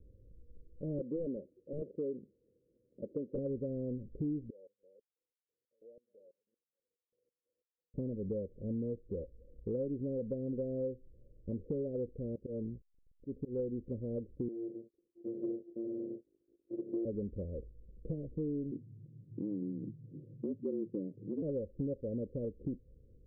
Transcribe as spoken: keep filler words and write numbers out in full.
Uh, damn it. Actually, I think that was on Tuesday. Wednesday. Son of a bitch. I missed it. Ladies Night at Baumgart's. I'm sure I was talking. Get your ladies to hog food. Second price. Cat food. Mm. What's that? You know what? Sniffer. I'm going to try to keep